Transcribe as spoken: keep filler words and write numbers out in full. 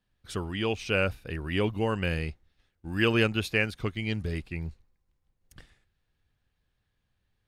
He's a real chef, a real gourmet, really understands cooking and baking.